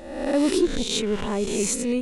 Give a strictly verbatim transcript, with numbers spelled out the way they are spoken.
"I will keep it," she replied hastily.